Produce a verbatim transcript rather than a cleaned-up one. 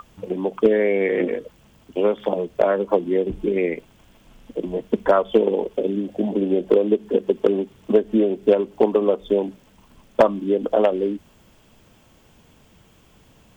tenemos que resaltar, Javier, que en este caso el incumplimiento del decreto presidencial con relación también a la ley